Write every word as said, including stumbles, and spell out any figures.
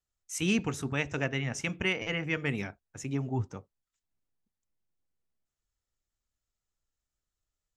Sí, por supuesto, Caterina, siempre eres bienvenida, así que un gusto.